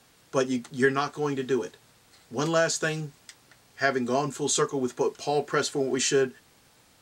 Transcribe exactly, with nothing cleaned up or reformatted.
but you, you're not going to do it. One last thing, having gone full circle with what Paul pressed for what we should,